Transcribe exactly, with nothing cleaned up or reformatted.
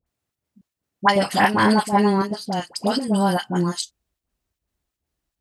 أيوه، فأنا أنا فعلًا عندي اختيارات اللي هو لأ، أنا هاش